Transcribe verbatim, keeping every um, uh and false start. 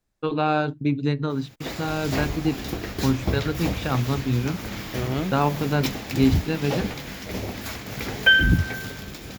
Diyorlar, birbirlerine alışmışlar. Ben bir de konuştuklarında pek bir şey anlamıyorum. Hı hı. Daha o kadar geliştiremedim.